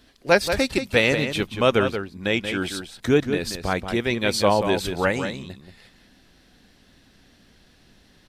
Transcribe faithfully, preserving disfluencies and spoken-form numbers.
Let's, Let's take, take advantage, advantage of Mother Nature's, Nature's goodness, goodness by, by giving, giving us all this rain. rain.